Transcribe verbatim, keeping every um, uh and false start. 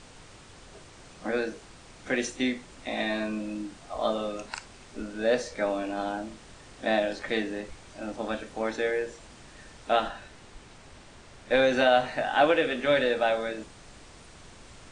It was pretty steep, and all of this going on. Man, it was crazy. And a whole bunch of forest areas. Uh, it was, uh, I would have enjoyed it if I was